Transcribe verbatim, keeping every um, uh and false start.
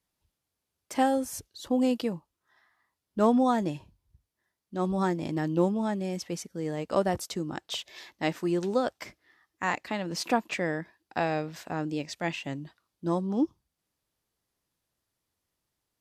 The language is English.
tells 송혜교, 너무하네. 너무하네. Now, 너무하네 is basically like, oh, that's too much. Now, if we look at kind of the structure of um, the expression, 너무,